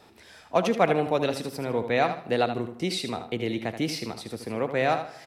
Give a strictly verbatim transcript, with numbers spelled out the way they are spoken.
Oggi parliamo un po' della situazione europea, della bruttissima e delicatissima situazione europea